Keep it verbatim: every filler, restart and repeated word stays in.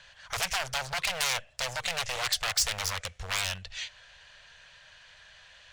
I think they're they're looking at they're looking at the Xbox thing as like a brand.